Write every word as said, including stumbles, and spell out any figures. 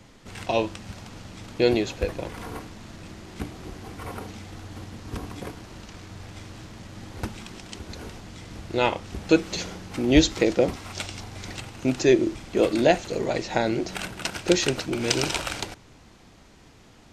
of your newspaper. Now put newspaper into your left or right hand, push into the middle,